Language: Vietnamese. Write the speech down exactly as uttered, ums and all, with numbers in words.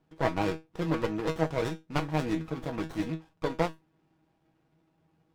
Kết quả này thêm một lần nữa cho thấy năm hai nghìn không trăm mười chín, công tác